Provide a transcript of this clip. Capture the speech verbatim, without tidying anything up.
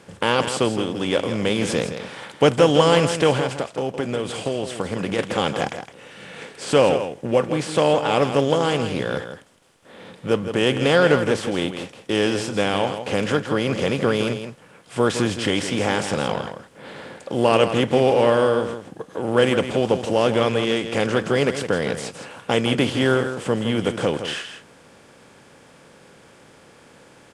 Absolutely amazing. But the line still has to open those holes for him to get contact. So what we saw out of the line here, the big narrative this week is now Kendrick Green, Kenny Green versus J C Hassenauer. A lot of people are ready to pull the plug on the Kendrick Green experience. I need to hear from you, the coach.